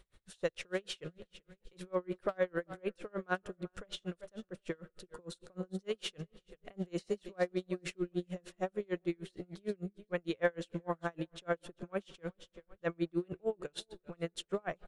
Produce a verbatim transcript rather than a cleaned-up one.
to saturation, it will require a greater amount of depression of temperature to cause condensation, and this is why we usually have heavier dews in June when the air is more highly charged with moisture than we do in August when it's dry.